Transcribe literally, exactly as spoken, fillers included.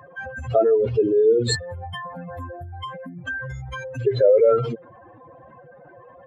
Hunter with the news. Dakota.